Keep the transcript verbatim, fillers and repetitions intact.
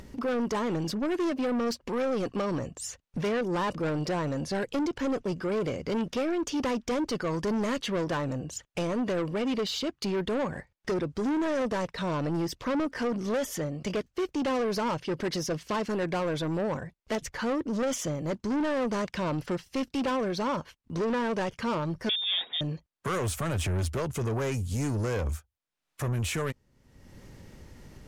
Lab-grown diamonds worthy of your most brilliant moments. Their lab-grown diamonds are independently graded and guaranteed identical to natural diamonds, and they're ready to ship to your door. Go to Blue Nile dot com and use promo code LISTEN to get fifty dollars off your purchase of five hundred dollars or more. That's code LISTEN at Blue Nile dot com for fifty dollars off. Blue Nile dot com, code LISTEN. Burrow's furniture is built for the way you live. From ensuring